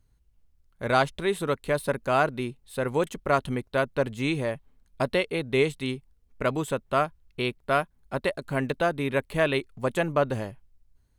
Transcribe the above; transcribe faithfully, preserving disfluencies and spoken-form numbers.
ਰਾਸ਼ਟਰੀ ਸੁਰੱਖਿਆ ਸਰਕਾਰ ਦੀ ਸਰਵਉੱਚ ਪ੍ਰਾਥਮਿਕਤਾ ਤਰਜੀਹ ਹੈ ਅਤੇ ਇਹ ਦੇਸ਼ ਦੀ ਪ੍ਰਭੂਸੱਤਾ, ਏਕਤਾ ਅਤੇ ਅਖੰਡਤਾ ਦੀ ਰੱਖਿਆ ਲਈ ਵਚਨਬੱਧ ਹੈ।